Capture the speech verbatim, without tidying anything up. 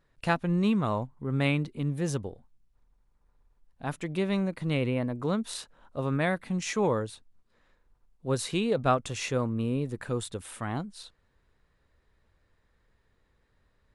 Captain Nemo remained invisible. After giving the Canadian a glimpse of American shores, was he about to show me the coast of France?